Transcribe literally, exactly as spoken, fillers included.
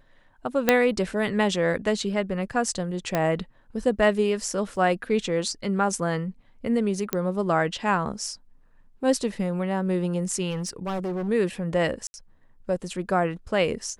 of a very different measure that she had been accustomed to tread with a bevy of sylph-like creatures in muslin in the music-room of a large house, most of whom were now moving in scenes widely removed from this, both as regarded place